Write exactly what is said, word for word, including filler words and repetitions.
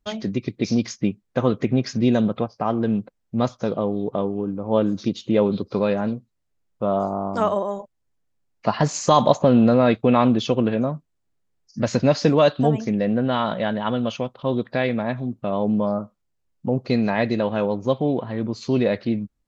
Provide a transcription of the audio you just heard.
مش طيب. بتديك التكنيكس دي. تاخد التكنيكس دي لما تروح تتعلم ماستر او او اللي هو البي اتش دي او الدكتوراه يعني. ف اه اه اه فحاسس صعب اصلا ان انا يكون عندي شغل هنا، بس في نفس الوقت تمام. ممكن، لان انا يعني عامل مشروع التخرج بتاعي معاهم، فهم ممكن عادي لو هيوظفوا هيبصوا لي اكيد